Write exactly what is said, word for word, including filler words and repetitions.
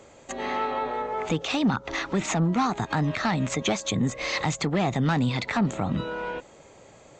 They came up with some rather unkind suggestions as to where the money had come from.